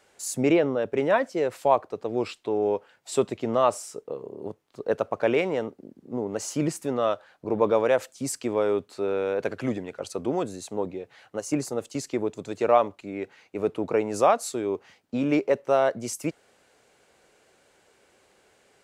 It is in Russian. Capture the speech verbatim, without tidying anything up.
смиренное принятие факта того, что все-таки нас, вот это поколение, ну, насильственно, грубо говоря, втискивают, это как люди, мне кажется, думают здесь многие, насильственно втискивают вот в эти рамки и в эту украинизацию, или это действительно